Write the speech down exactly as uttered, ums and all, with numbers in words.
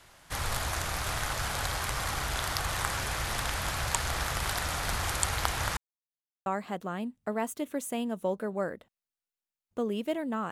Our headline, arrested for saying a vulgar word. Believe it or not,